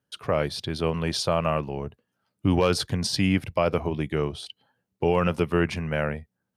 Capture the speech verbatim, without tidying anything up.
Christ, his only Son, our Lord, who was conceived by the Holy Ghost, born of the Virgin Mary,